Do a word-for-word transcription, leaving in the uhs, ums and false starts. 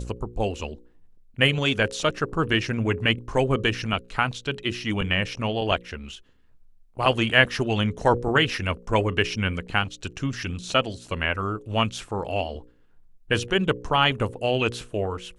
the proposal, namely that such a provision would make prohibition a constant issue in national elections, while the actual incorporation of prohibition in the Constitution settles the matter once for all, has been deprived of all its force